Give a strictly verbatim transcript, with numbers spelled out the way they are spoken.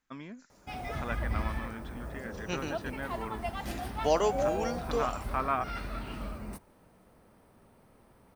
নামিয়ে থালাকে নামানো হয়েছিল, ঠিক আছে? এটা হচ্ছে চেন্নাইয়ের বড় বড় ভুল তো থালা